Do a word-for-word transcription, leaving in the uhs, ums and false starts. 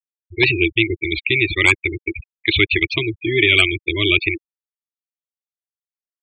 Tõsiselt pingutamas kinnisvaraettevõtted, kes otsivad samuti üürielamute vallas inimesi.